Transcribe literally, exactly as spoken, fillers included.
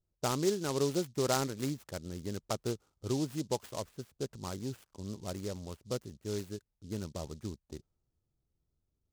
تامل نوروزَس دوران ریلیز کرنہٕ یِنہٕ پتہٕ روٗز یہِ باکس آفسَس پٮ۪ٹھ مایوس کُن واریٛاہ مثبت جٲیزٕ یِنہٕ باووٚجوٗد تہِ۔